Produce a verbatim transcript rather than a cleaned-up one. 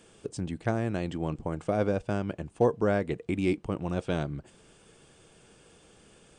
That's in Ukiah, ninety-one point five F M, and Fort Bragg at eighty-eight point one F M.